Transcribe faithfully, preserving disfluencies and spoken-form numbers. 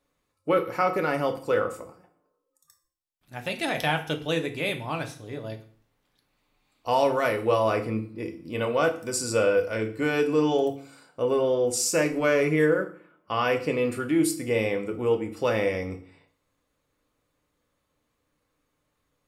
What? How can I help clarify? I think I'd have to play the game, honestly. Like, all right. Well, I can. You know what? This is a, a good little a little segue here. I can introduce the game that we'll be playing.